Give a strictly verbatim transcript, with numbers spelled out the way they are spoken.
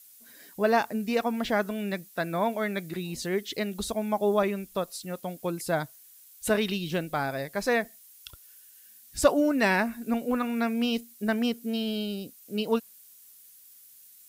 wala, hindi ako masyadong nagtanong or nag-research and gusto kong makuha yung thoughts nyo tungkol sa sa religion, pare. Kasi sa una, nung unang na-meet, na-meet ni, ni